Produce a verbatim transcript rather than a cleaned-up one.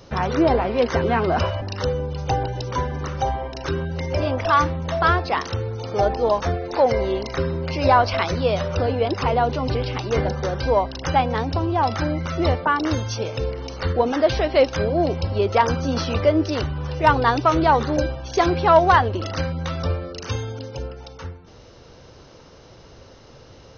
还越来越响亮了。健康、发展、合作、共赢，制药产业和原材料种植产业的合作在南方药都越发密切。我们的税费服务也将继续跟进，让南方药都香飘万里。